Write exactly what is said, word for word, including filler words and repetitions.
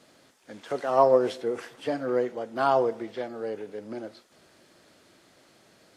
and took hours to generate what now would be generated in minutes.